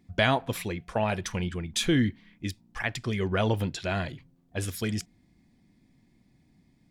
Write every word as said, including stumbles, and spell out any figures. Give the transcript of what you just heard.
about the fleet prior to twenty twenty-two is practically irrelevant today, as the fleet is